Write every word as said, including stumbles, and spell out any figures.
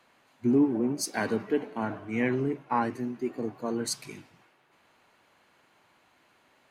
Blue Wings adopted a nearly identical color scheme.